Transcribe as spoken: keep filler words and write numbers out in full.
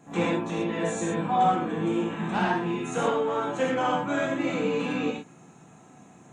Emptiness in harmony. I need someone to comfort me.